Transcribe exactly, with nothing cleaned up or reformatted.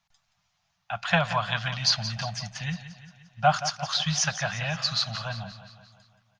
Après avoir révélé son identité, Bart poursuit sa carrière sous son vrai nom.